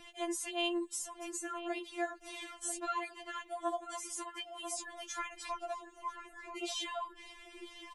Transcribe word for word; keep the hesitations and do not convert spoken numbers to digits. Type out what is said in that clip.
And saying something's not right here. Spotting the not normal. This is something we certainly try to talk about more on the early show.